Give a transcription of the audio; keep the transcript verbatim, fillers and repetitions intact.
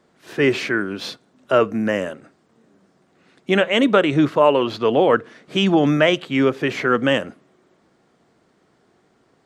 fishers of men. You know, anybody who follows the Lord, He will make you a fisher of men.